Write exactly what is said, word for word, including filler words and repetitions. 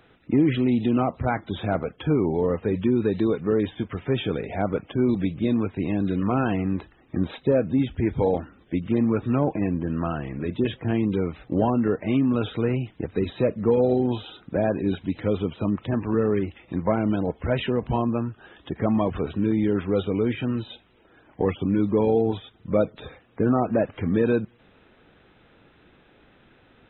usually do not practice habit two, or if they do, they do it very superficially. Habit two begin with the end in mind. Instead, these people begin with no end in mind. They just kind of wander aimlessly. If they set goals, that is because of some temporary environmental pressure upon them to come up with New Year's resolutions or some new goals, but they're not that committed.